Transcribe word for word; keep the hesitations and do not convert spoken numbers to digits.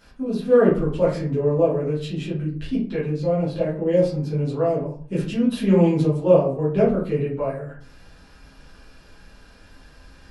It was very perplexing to her lover that she should be piqued at his honest acquiescence in his rival, if Jude's feelings of love were deprecated by her.